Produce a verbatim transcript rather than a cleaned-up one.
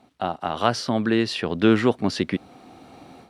à, à rassembler sur deux jours consécutifs